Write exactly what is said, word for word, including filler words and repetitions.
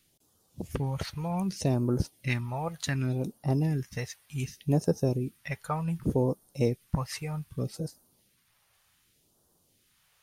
For small samples a more general analysis is necessary, accounting for a Poisson process.